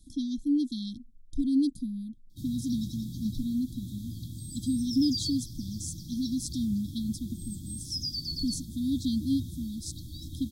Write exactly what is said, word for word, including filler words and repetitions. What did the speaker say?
K-through-the-gate, put in the code, close it again, and put in the cover. If your red node choose place, it will be stone and answer the purpose. Place it very gently at first, keep